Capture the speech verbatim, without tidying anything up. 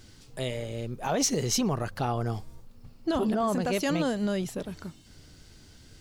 Eh, a veces decimos rascado, ¿no? No, la no, presentación no, no dice rascado.